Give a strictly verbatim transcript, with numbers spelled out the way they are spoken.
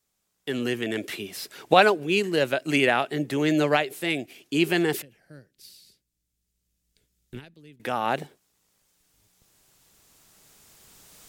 in living in peace? Why don't we live lead out in doing the right thing, even if it hurts? And I believe God